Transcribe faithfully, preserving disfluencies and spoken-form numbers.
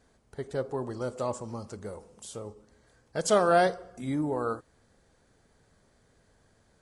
Picked up where we left off a month ago. So that's all right. You are